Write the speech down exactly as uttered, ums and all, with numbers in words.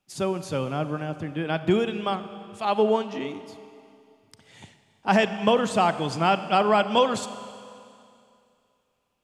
so-and-so, and I'd run out there and do it. And I'd do it in my five oh one jeans. I had motorcycles, and I'd, I'd ride motorcycles.